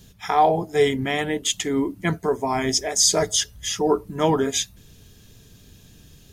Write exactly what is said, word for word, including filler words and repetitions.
how they manage to improvise at such short notice.